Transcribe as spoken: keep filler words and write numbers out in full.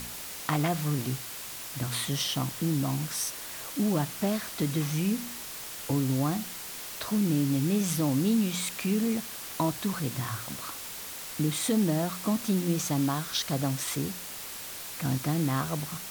à la volée dans ce champ immense où, à perte de vue, au loin, trônait une maison minuscule entourée d'arbres. Le semeur continuait sa marche cadencée quand un arbre